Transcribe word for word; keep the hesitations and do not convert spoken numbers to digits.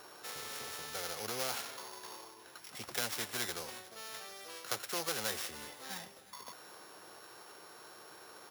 だから俺は一貫して言ってるけど格闘家じゃないし、はい